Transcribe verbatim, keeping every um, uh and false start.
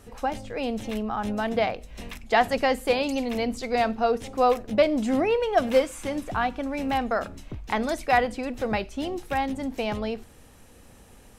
equestrian team on Monday. Jessica saying in an Instagram post, quote, "Been dreaming of this since I can remember. Endless gratitude for my team, friends, and family